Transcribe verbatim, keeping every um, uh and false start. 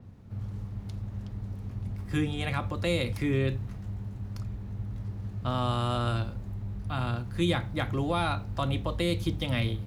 คืออย่างนี้นะครับโปเต้คือเอ่อเอ่อคืออยากอยากรู้ว่าตอนนี้โปเต้คิดยังไง